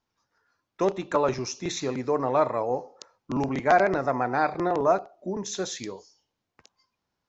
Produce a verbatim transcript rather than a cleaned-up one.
Tot i que la justícia li dóna la raó, l'obligaren a demanar-ne la concessió.